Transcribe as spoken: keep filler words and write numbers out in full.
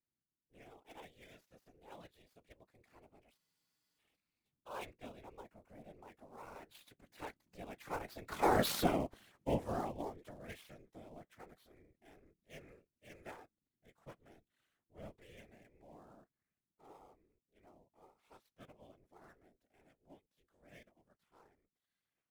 You know, and I use this analogy so people can kind of understand. I'm building a microgrid in my garage to protect the electronics in cars, so over a long duration, the electronics in, in, in that equipment will be in a more, um, you know, uh, hospitable environment, and it won't degrade over time.